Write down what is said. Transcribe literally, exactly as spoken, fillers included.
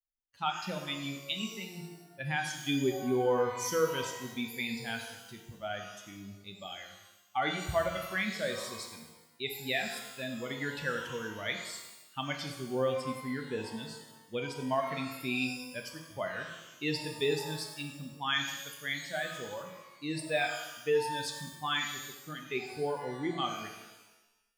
cocktail menu, anything that has to do with your service would be fantastic to provide to a buyer. Are you part of a franchise system? If yes, then what are your territory rights? How much is the royalty for your business? What is the marketing fee that's required? Is the business in compliance with the franchisor? Is that business compliant with the current decor or remodel?